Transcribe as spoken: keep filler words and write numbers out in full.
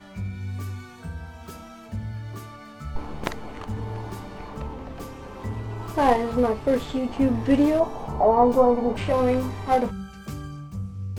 Hi, this is my first YouTube video. I'm going to be showing how to